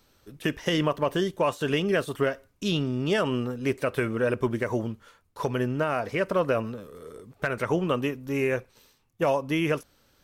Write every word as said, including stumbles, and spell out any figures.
typ Hej Matematik och Astrid Lindgren så tror jag ingen litteratur eller publikation kommer i närheten av den penetrationen. Det, det, ja, det är helt